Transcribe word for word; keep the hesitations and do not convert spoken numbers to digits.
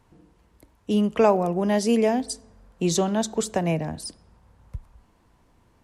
Inclou algunes illes i zones costaneres.